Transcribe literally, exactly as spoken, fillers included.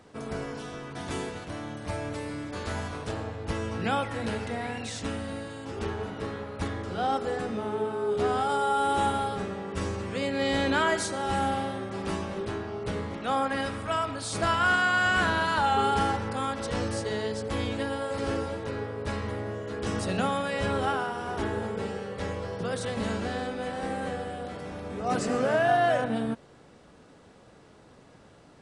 Nothing against you, love in my heart, really nice love, known it from the start. Conscience is eager to know your life, pushing your limits, you're surrendering.